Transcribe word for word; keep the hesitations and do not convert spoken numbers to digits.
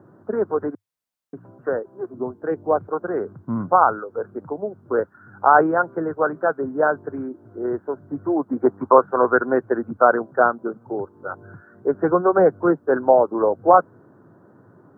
tre potevi, cioè io dico un tre quattro tre, mm. fallo, perché comunque hai anche le qualità degli altri eh, sostituti che ti possono permettere di fare un cambio in corsa, e secondo me questo è il modulo. quattro